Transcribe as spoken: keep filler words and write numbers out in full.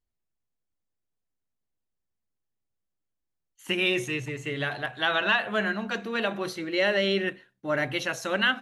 Sí, sí, sí, sí. La, la- la verdad, bueno, nunca tuve la posibilidad de ir por aquella zona,